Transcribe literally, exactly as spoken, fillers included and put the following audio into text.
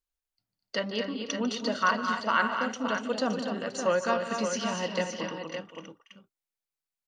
Daneben betont der Rat die Verantwortung der Futtermittelerzeuger für die Sicherheit der Produkte.